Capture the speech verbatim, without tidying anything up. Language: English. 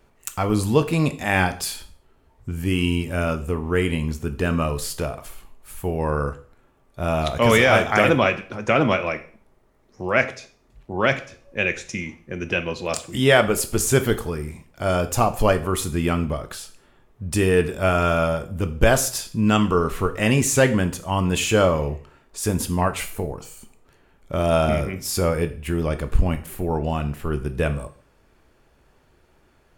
I was looking at the uh, the ratings, the demo stuff for. Uh, oh yeah, I, Dynamite. I, Dynamite like wrecked wrecked N X T in the demos last week. Yeah, but specifically, uh, Top Flight versus the Young Bucks did uh, the best number for any segment on the show since March fourth. Uh, mm-hmm. So it drew like a point four one for the demo.